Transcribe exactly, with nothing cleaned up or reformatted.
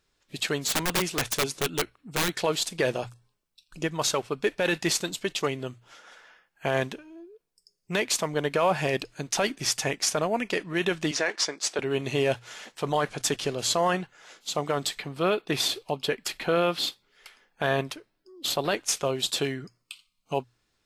between some of these letters that look very close together, give myself a bit better distance between them. And next I'm going to go ahead and take this text, and I want to get rid of these accents that are in here for my particular sign. So I'm going to convert this object to curves and select those two